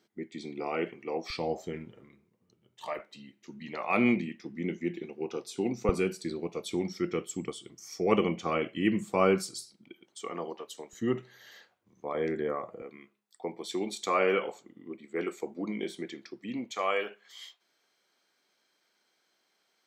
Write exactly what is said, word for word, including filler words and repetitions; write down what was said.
mit diesen Leit- und Laufschaufeln ähm, treibt die Turbine an. Die Turbine wird in Rotation versetzt. Diese Rotation führt dazu, dass im vorderen Teil ebenfalls es zu einer Rotation führt, weil der ähm, Kompressionsteil auf, über die Welle verbunden ist mit dem Turbinenteil.